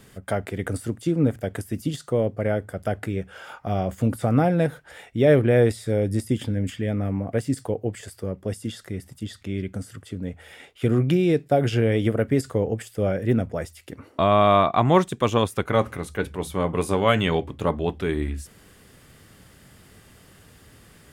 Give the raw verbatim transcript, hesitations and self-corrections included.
как и реконструктивных, так и эстетического порядка, так и а, функциональных. Я являюсь действительным членом Российского общества пластической, эстетической и реконструктивной хирургии, также Европейского общества ринопластики. А, а можете, пожалуйста, кратко рассказать про свое образование, опыт работы?